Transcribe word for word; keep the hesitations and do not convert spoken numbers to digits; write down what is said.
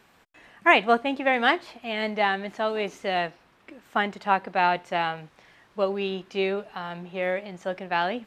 All right, well, thank you very much. And um, it's always uh, fun to talk about um, what we do um, here in Silicon Valley.